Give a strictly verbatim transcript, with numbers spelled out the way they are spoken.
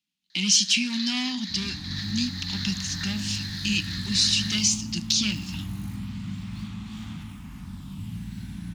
Elle est située au nord de Dnipropetrovsk et au sud-est de Kiev.